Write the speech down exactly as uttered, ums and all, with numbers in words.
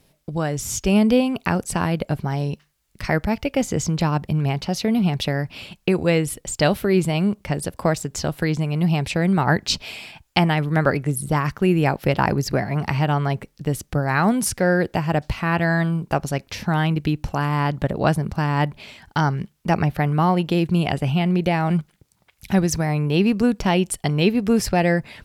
was standing outside of my chiropractic assistant job in Manchester, New Hampshire. It was still freezing because, of course, it's still freezing in New Hampshire in March. And I remember exactly the outfit I was wearing. I had on like this brown skirt that had a pattern that was like trying to be plaid, but it wasn't plaid, um, that my friend Molly gave me as a hand-me-down. I was wearing navy blue tights, a navy blue sweater,